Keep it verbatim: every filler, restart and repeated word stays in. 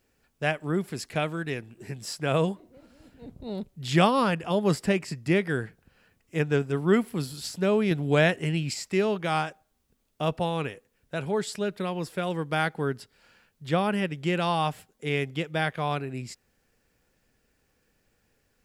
That roof is covered in, in snow. John almost takes a digger, and the, the roof was snowy and wet, and he still got up on it. That horse slipped and almost fell over backwards. John had to get off and get back on, and he's